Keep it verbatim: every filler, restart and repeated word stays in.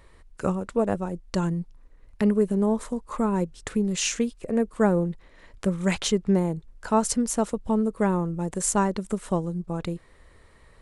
God, what have I done?" And with an awful cry between a shriek and a groan, the wretched man cast himself upon the ground by the side of the fallen body.